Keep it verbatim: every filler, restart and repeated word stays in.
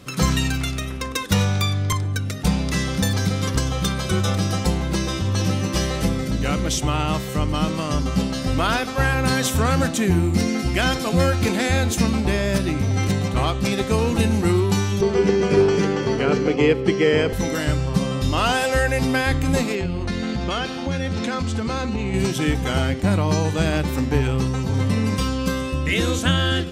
Got my smile from my mama, my brown eyes from her too. Got my working hands from Daddy, taught me the golden rule. Got my gift of gab from Grandpa, my learning back in the hill. But when it comes to my music, I got all that from Bill. Bill's high.